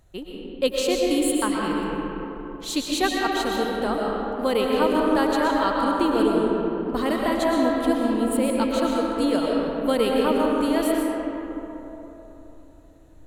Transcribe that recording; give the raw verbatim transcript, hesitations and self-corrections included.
एकशे तीस आहेत. शिक्षक अक्षवृत्त व रेखावृत्ताच्या आकृतीवरून भारताच्या मुख्य भूमीचे अक्षवृत्तीय व रेखावृत्तीय